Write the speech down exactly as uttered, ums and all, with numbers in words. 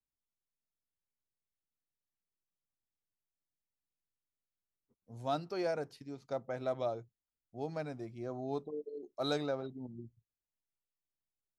One तो यार अच्छी थी, उसका पहला भाग वो मैंने देखी है, वो तो अलग लेवल की मूवी।